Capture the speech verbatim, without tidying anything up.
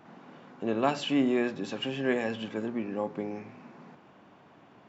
In the last three years the succession rate has rather been dropping